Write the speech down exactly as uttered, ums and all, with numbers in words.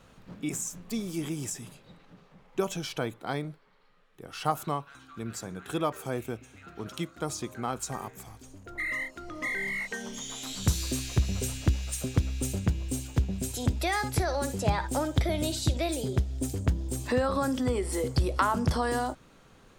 ist die riesig. Dörte steigt ein, der Schaffner nimmt seine Trillerpfeife und gibt das Signal zur Abfahrt. Die Dörte und der Unkönig Willi. Höre und lese die Abenteuer